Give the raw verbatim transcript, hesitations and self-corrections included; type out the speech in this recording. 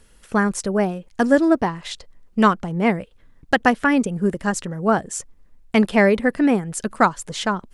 flounced away, a little abashed, not by Mary, but by finding who the customer was, and carried her commands across the shop.